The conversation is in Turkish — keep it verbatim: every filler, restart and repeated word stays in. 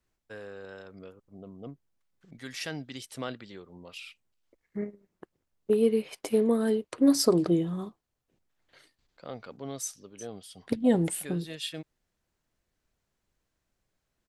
Ee, nım nım. Gülşen bir ihtimal biliyorum var. Bir ihtimal. Bu nasıldı ya? Kanka bu nasıldı biliyor musun? Biliyor musun? Gözyaşım